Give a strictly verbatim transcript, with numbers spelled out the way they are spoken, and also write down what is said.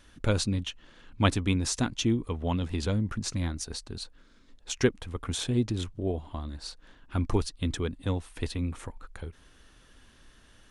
personage might have been the statue of one of his own princely ancestors, stripped of a crusader's war harness and put into an ill-fitting frock coat.